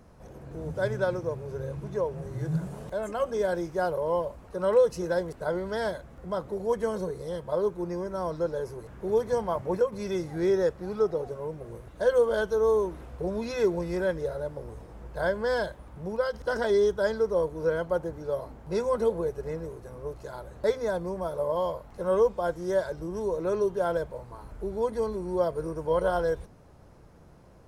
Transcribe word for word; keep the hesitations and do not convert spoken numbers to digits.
ဟိုတိုင်းဒေသလို့တော့ကိုယ်ဆိုတယ်ဥကြော်ဝင်ရွေးခံအဲ့တော့နောက်နေရာတွေကြတော့ကျွန်တော်တို့အခြေတိုင်းဒါပေမဲ့ဥမာကိုကိုကျွန်းဆိုရင်ဘာလို့ကိုနေဝင်းသားကိုလွတ်လဲဆိုရင်ကိုကိုကျွန်းမှာဗိုလ်ချုပ်ကြီးတွေရွေးတယ်ပြည်သူ့လွတ်တော်ကျွန်တော်တို့မဝင်အဲ့လိုပဲသူတို့ဘုံမှုကြီးတွေဝင်ရွေးတဲ့နေရာလည်းမဝင်ဒါပေမဲ့မူလတက်ခရေးတိုင်းလွတ်တော်ကိုယ်စားလှယ်ပတ်သက်ပြီးတော့မိကွန်းထုတ်ဖွယ်သတင်းတွေကိုကျွန်တော်တို့ကြားတယ်အဲ့ဒီနေရာမျိုးမှာတော့ကျွန်တော်တို့ပါတီရဲ့အလူလူကိုအလုပ်လုပ်ပြတဲ့ပုံမှာကိုကိုကျွန်းလူလူကဘယ်လိုသဘောထားလဲ